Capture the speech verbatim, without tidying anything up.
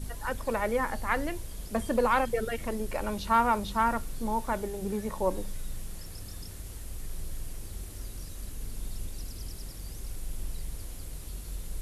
ادخل عليها اتعلم بس بالعربي. الله يخليك، انا مش هعرف مش هعرف مواقع بالانجليزي خالص.